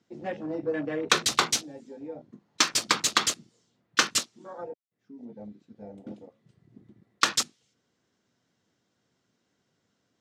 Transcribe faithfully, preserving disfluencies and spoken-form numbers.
نشونه برن در نجاری ها شو بودم بسه در مقدار